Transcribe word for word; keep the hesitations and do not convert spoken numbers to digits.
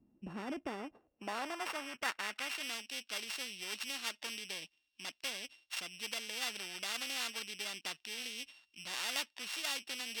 ಭಾರತ ಮಾನವ ಸಹಿತ ಆಕಾಶ ನೌಕೆ ಕಳಿಸೋ ಯೋಜನೆ ಹಾಕೊಂಡಿದೆ. ಮತ್ತೆ ಸದ್ಯದಲ್ಲೇ ಅದ್ರ ಉಡಾವಣೆ ಆಗೋದಿದೆ ಅಂತ ಕೇಳಿ ಬಹಳ ಖುಷಿ ಆಯ್ತು ನಂಗೆ.